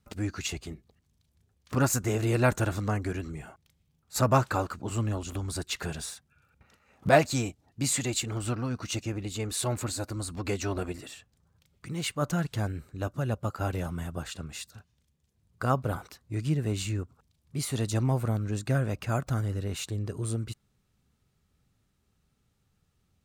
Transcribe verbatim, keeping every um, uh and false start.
Büyük Çekin. Burası devriyeler tarafından görünmüyor. Sabah kalkıp uzun yolculuğumuza çıkarız. Belki bir süre için huzurlu uyku çekebileceğimiz son fırsatımız bu gece olabilir. Güneş batarken lapa lapa kar yağmaya başlamıştı. Gabrand, Yugir ve Jiyub bir süre cama vuran rüzgar ve kar taneleri eşliğinde uzun bir